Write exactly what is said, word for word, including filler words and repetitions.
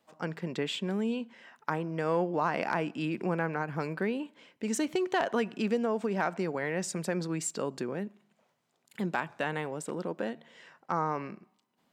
unconditionally. I know why I eat when I'm not hungry, because I think that like, even though if we have the awareness, sometimes we still do it. And back then I was a little bit, um,